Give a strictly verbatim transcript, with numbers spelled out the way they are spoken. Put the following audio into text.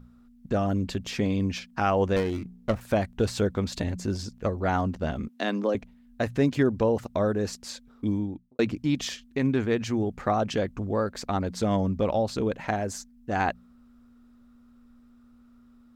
done to change how they affect the circumstances around them. And like, I think you're both artists who, like, each individual project works on its own, but also it has that